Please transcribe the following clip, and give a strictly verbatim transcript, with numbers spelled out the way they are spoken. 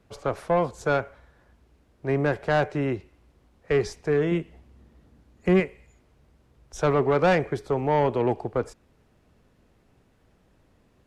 La nostra forza nei mercati esteri e salvaguardare in questo modo l'occupazione.